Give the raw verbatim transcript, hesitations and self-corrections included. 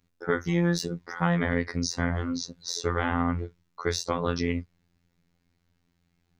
The review's primary concerns surround Christology.